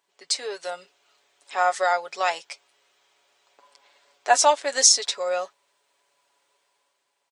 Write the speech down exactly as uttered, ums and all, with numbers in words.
the two of them however I would like. That's all for this tutorial.